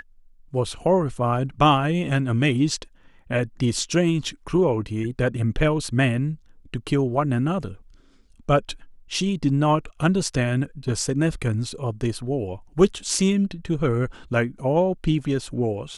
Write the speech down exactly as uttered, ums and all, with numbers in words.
was horrified by and amazed at the strange cruelty that impels men to kill one another. But she did not understand the significance of this war, which seemed to her like all previous wars,